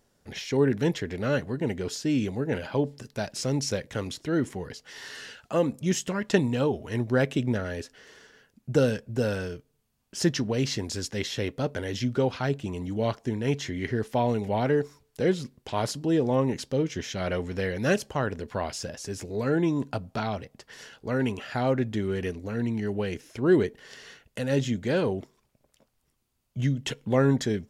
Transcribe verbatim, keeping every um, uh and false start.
A short adventure tonight. We're going to go see, and we're going to hope that that sunset comes through for us. Um, you start to know and recognize the, the situations as they shape up. And as you go hiking and you walk through nature, you hear falling water. There's possibly a long exposure shot over there. And that's part of the process, is learning about it, learning how to do it, and learning your way through it. And as you go, you t- learn to